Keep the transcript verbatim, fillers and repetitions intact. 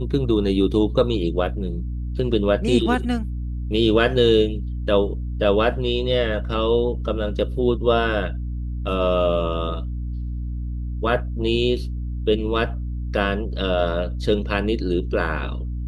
เพิ่งดูใน YouTube ก็มีอีกวัดหนึ่งซึ่งเป็นวัดมีที่อีกวัดหนึ่งมีอีกวัดหนึ่งแต่แต่วัดนี้เนี่ยเขากำลังจะพูดว่าเอ่อวัดนี้เป็นวัดการเอ่อเชิงพาณิชย์หรือเปล่า